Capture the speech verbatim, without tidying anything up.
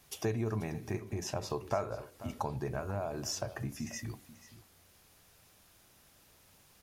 Posteriormente es azotada y condenada al sacrificio.